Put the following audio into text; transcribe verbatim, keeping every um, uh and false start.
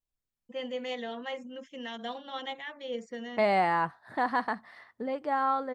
entender melhor, mas no final dá um nó na cabeça, né? É. Legal,